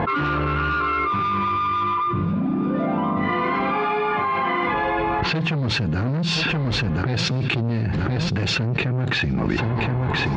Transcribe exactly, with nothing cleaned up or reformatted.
Sjećamo se danas, sjećamo se da pesnikinje, pesde Sanke Maksimović.